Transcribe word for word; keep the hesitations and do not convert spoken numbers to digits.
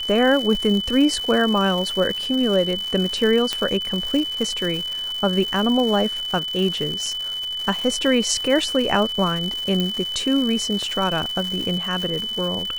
There, within three square miles, were accumulated the materials for a complete history of the animal life of ages, a history scarcely outlined in the two recent strata of the inhabited world.